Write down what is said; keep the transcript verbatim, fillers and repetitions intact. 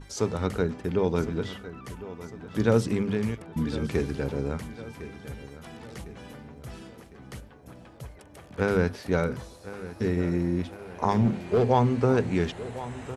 daha kaliteli olabilir. Biraz imreniyor bizim kedilere de. Evet ya, e, an, o anda yaş